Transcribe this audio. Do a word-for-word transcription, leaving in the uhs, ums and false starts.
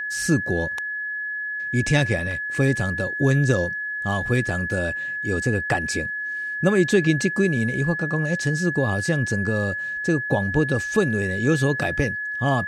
四国，一听起来呢非常的温柔啊，非常的有这个感情。那么最近这几年呢，一发觉讲，哎，陈四国好像整个这个广播的氛围呢有所改变啊，